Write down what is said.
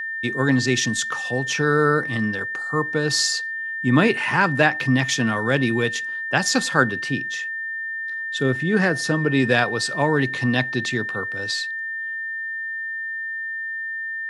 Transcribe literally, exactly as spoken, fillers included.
the organization's culture and their purpose, you might have that connection already, which that stuff's hard to teach. So if you had somebody that was already connected to your purpose,